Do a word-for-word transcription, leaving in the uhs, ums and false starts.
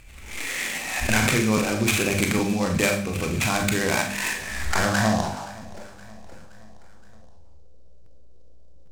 And I pray, Lord, I wish that I could go more in depth, but for the time period, I, I don't have.